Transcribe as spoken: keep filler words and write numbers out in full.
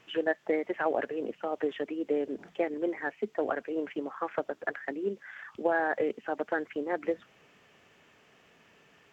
سجلت تسعة وأربعين إصابة جديدة، كان منها ستة وأربعين في محافظة الخليل وإصابتان في نابلس